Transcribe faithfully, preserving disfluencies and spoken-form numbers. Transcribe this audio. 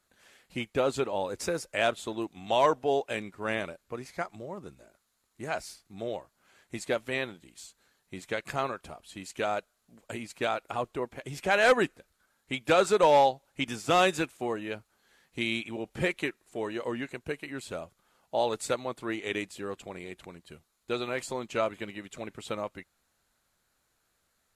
He does it all. It says absolute marble and granite, but he's got more than that. Yes, more. He's got vanities. He's got countertops. He's got he's got outdoor. He's got everything. He does it all. He designs it for you. He, he will pick it for you, or you can pick it yourself. All at seven one three, eight eight zero, two eight two two. Does an excellent job. He's going to give you twenty percent off.